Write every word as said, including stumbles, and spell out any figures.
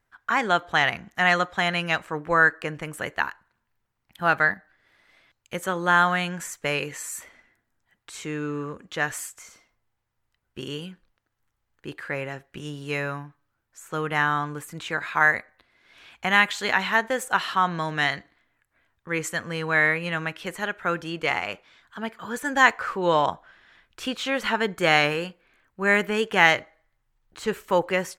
I love planning, and I love planning out for work and things like that. However, it's allowing space to just be, be creative, be you, slow down, listen to your heart. And actually, I had this aha moment recently where, you know, my kids had a Pro D day. I'm like, oh, isn't that cool? Teachers have a day where they get to focus